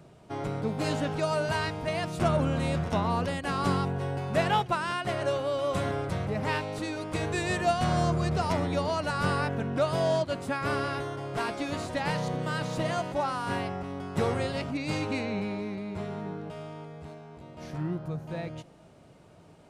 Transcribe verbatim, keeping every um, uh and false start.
The wheels of your life have slowly fallen off, little by little. You have to give it all with all your life and all the time. I just ask myself why you're really here. True perfection.